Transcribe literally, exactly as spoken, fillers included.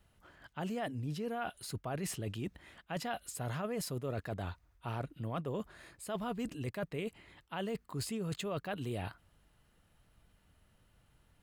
ᱟᱞᱮᱭᱟᱜ ᱱᱤᱡᱮᱨᱟᱜ ᱥᱩᱯᱟᱨᱤᱥ ᱞᱟᱹᱜᱤᱫ ᱟᱡᱟᱜ ᱥᱟᱨᱦᱟᱣᱮ ᱥᱚᱫᱚᱨ ᱟᱠᱟᱫᱟ ᱟᱨ ᱱᱚᱶᱟ ᱫᱚ ᱥᱟᱵᱷᱟᱵᱤᱠ ᱞᱮᱠᱟᱛᱮ ᱟᱞᱮ ᱠᱩᱥᱤ ᱦᱚᱪᱚ ᱟᱠᱟᱫ ᱞᱮᱭᱟ ᱾